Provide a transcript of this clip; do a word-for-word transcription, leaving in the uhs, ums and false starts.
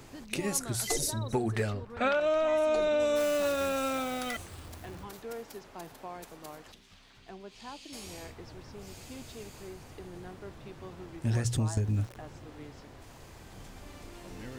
Qu'est-ce que c'est ce bordel? Ah! And Honduras is by far the largest. And what's happening there is we're seeing a huge increase in the number of people who report violence as the reason.